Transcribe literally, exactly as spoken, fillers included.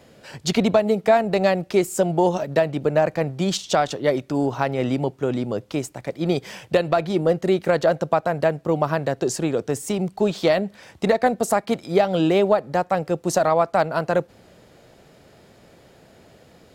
Jika dibandingkan dengan kes sembuh dan dibenarkan discharge iaitu hanya lima puluh lima kes setakat ini. Dan bagi Menteri Kerajaan Tempatan dan Perumahan Datuk Seri Doktor Sim Kui Hian, tindakan pesakit yang lewat datang ke pusat rawatan antara